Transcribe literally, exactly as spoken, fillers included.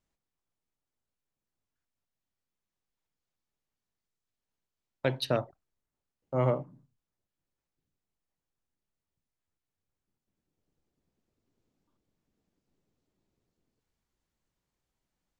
अच्छा। हाँ हाँ।